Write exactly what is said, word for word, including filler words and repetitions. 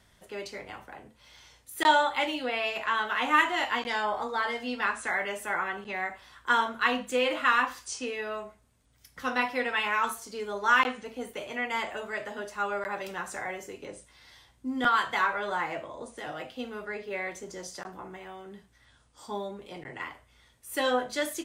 Give it to your nail friend. So anyway, um, I had to, I know a lot of you master artists are on here. Um, I did have to come back here to my house to do the live because the internet over at the hotel where we're having Master Artist Week is not that reliable. So I came over here to just jump on my own home internet. So just to